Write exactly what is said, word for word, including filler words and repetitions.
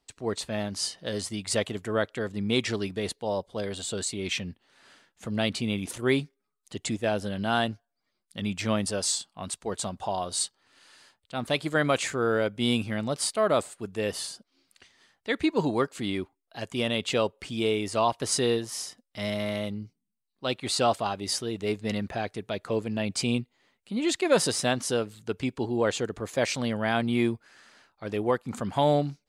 sports fans as the executive director of the Major League Baseball Players Association from nineteen eighty-three to two thousand nine, and he joins us on Sports on Pause. Tom, thank you very much for uh, being here, and let's start off with this. There are people who work for you at the N H L P A's offices, and like yourself, obviously, they've been impacted by COVID nineteen. Can you just give us a sense of the people who are sort of professionally around you? Are they working from home?